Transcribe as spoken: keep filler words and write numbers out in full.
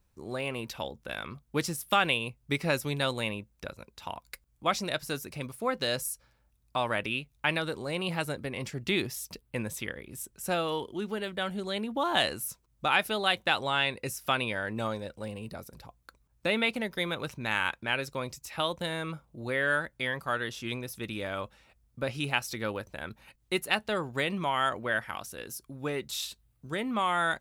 Lanny told them, which is funny because we know Lanny doesn't talk. Watching the episodes that came before this already, I know that Lanny hasn't been introduced in the series, so we wouldn't have known who Lanny was. But I feel like that line is funnier knowing that Lanny doesn't talk. They make an agreement with Matt. Matt is going to tell them where Aaron Carter is shooting this video, but he has to go with them. It's at the Renmar warehouses, which Renmar